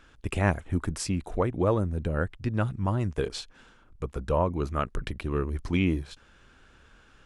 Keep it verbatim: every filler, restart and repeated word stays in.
The cat, who could see quite well in the dark, did not mind this, but the dog was not particularly pleased.